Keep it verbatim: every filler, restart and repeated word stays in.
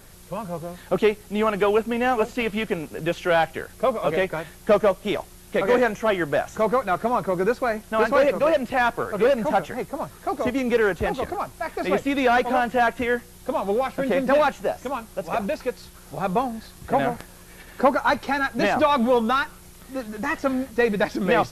Come on, Coco. Okay, you want to go with me now? Let's see if you can distract her. Coco, okay, okay? Go ahead. Coco, heel. Okay, okay, go ahead and try your best. Coco, now come on, Coco, this way. No, this go, way, ahead, go ahead and tap her. Okay, go ahead and Coco, touch her. Hey, come on, Coco. See if you can get her attention. Coco, come on, back this now, way. You see the eye come contact on. Here? Come on, we'll watch her. Okay, now watch this. Come on, let's we'll go. have biscuits. We'll have bones. Coco, Coco, I cannot, this now, dog will not, that's, a, David, that's amazing. Now,